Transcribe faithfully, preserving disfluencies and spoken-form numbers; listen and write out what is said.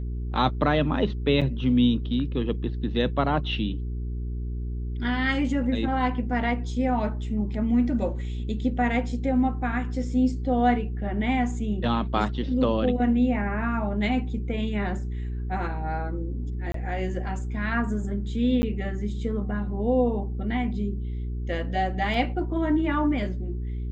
A praia mais perto de mim aqui, que eu já pesquisei, é Paraty. Ah, eu já ouvi Aí, falar que Paraty é ótimo, que é muito bom. E que Paraty tem uma parte assim histórica, né? Assim, tem uma parte estilo histórica. colonial, né? Que tem as, a- as, as casas antigas, estilo barroco, né? De, da, da, da época colonial mesmo.